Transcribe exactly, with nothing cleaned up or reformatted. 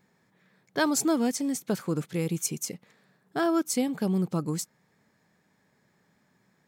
Там основательность подхода в приоритете. А вот тем, кому на погост